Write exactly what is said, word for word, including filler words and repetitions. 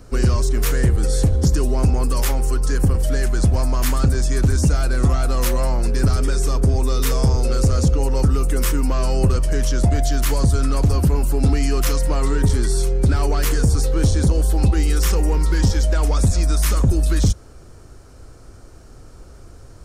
We asking favors, still I'm on the hunt for different flavors. While my mind is here deciding right or wrong. Did I mess up all along? As I scroll up looking through my older pictures, bitches buzzing up the phone for me or just my riches. Now I get suspicious, all from being so ambitious. Now I see the circle vicious.